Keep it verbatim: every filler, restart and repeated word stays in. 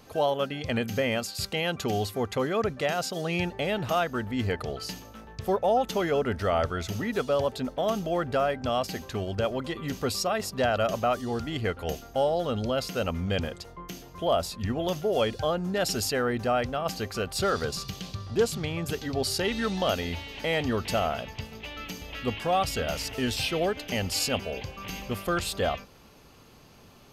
quality, and advanced scan tools for Toyota gasoline and hybrid vehicles. For all Toyota drivers, we developed an onboard diagnostic tool that will get you precise data about your vehicle, all in less than a minute. Plus, you will avoid unnecessary diagnostics at service. This means that you will save your money and your time. The process is short and simple. The first step: